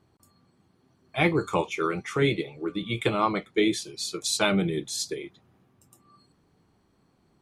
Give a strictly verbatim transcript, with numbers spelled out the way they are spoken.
Agriculture and trading were the economic basis of Samanid state.